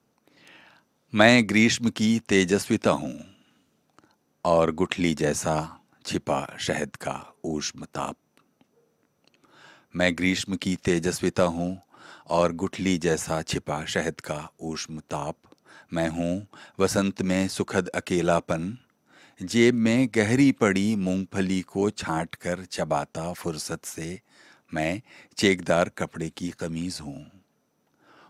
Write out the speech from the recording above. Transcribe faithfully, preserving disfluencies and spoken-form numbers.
मैं ग्रीष्म की तेजस्विता हूँ और गुठली जैसा छिपा शहद का ऊष्म ताप। मैं ग्रीष्म की तेजस्विता हूँ और गुठली जैसा छिपा शहद का ऊष्म ताप। मैं हूँ वसंत में सुखद अकेलापन, जेब में गहरी पड़ी मूंगफली को छांट कर चबाता फुर्सत से। मैं चेकदार कपड़े की कमीज हूँ।